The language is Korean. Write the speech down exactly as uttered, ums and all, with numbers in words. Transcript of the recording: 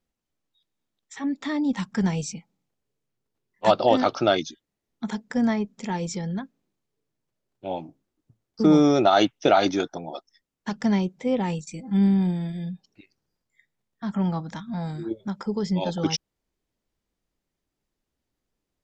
삼 탄이 다크나이즈. 어, 어, 다크, 다크나이즈. 아, 다크나이트 라이즈였나? 어, 그거. 그 나이트 라이즈였던 것 같아. 다크나이트 라이즈. 음. 아, 그런가 보다. 어. 그, 나 그거 진짜 어, 그 좋아해.